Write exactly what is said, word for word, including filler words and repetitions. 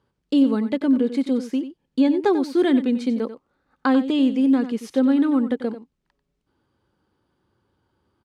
ఈ వంటకం రుచి చూసి ఎంత ఉస్సురనిపించిందో. అయితే ఇది నాకిష్టమైన వంటకం.